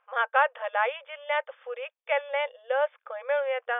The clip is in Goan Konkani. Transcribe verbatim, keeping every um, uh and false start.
म्हाका धलाई जिल्ल्यांत फुरीक केल्लें लस खंय मेळूं येता?